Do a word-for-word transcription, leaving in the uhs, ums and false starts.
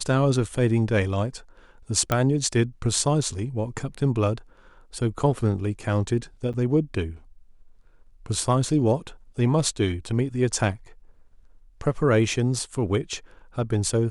hours of fading daylight, the Spaniards did precisely what Captain Blood so confidently counted that they would do. Precisely what they must do to meet the attack, preparations for which had been so